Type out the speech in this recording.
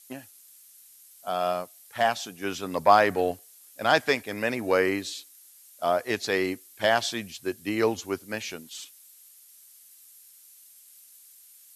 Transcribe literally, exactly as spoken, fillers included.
uh, passages in the Bible. And I think in many ways uh, it's a passage that deals with missions.